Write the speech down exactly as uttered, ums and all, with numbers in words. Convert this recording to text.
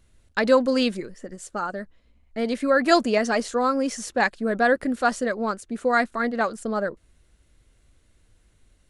"I don't believe you," said his father, "and if you are guilty, as I strongly suspect, you had better confess it at once, before I find it out in some other way."